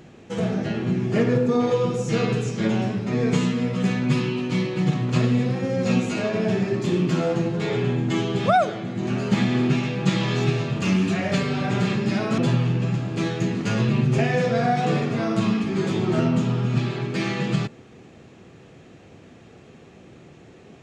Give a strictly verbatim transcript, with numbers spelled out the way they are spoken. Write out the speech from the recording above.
Headed for southern sky, yes, yes, headed to my way. Woo! And I'm young, and I'm young till I'm